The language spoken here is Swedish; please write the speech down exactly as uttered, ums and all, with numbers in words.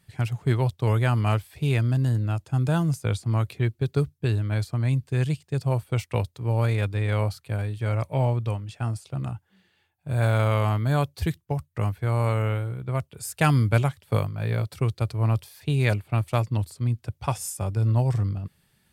kanske sju åtta år gammal feminina tendenser som har krypit upp i mig som jag inte riktigt har förstått vad är det jag ska göra av de känslorna. Uh, men jag har tryckt bort dem för jag har, det har varit skambelagt för mig. Jag har trott att det var något fel, framförallt något som inte passade normen.